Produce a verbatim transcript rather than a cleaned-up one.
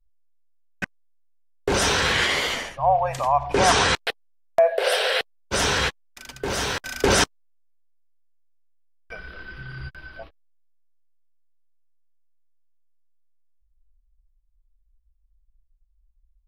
Always off camera.